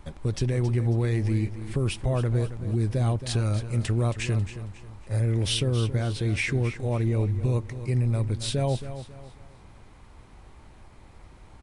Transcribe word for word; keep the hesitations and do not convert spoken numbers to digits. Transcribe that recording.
But today we'll give away the first part of it without uh, interruption, and it'll serve as a short audio book in and of itself.